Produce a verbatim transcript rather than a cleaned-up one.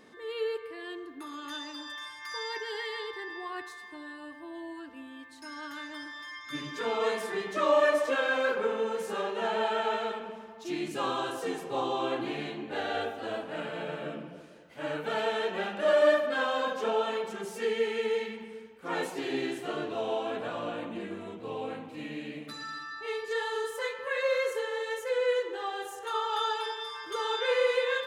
meek and mild, guarded and watched the Holy Child. Rejoice, rejoice, Jerusalem, Jesus is born in Bethlehem. Heaven and earth now join to sing, Christ is the Lord, our newborn King. Angels sing praises in the sky, glory and